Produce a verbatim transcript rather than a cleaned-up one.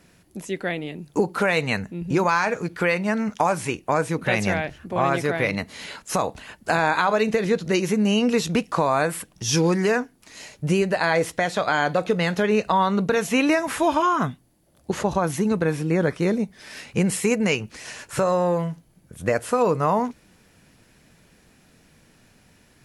It's Ukrainian. Ukrainian. Mm-hmm. You are Ukrainian, Aussie, Aussie Ukrainian. That's right. Born Aussie in Ukraine. Ukrainian. So, uh, our interview today is in English because Julia did a special uh, documentary on Brazilian forró. O forrozinho brasileiro aquele, in Sydney. So, that's all, no?